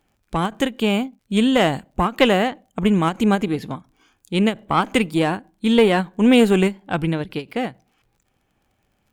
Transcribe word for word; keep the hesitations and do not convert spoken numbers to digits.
பார்த்துருக்கேன், இல்லை பார்க்கல அப்படின்னு மாற்றி மாற்றி பேசுவான். என்ன பார்த்துருக்கியா இல்லையா, உண்மையை சொல்லு அப்படின்னு அவர் கேட்க,